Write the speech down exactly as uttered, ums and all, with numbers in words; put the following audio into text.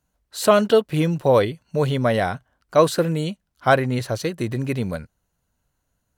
सन्त भीम भोई महिमाया गावसोरनि हारिनि सासे दैदेनगिरिमोन।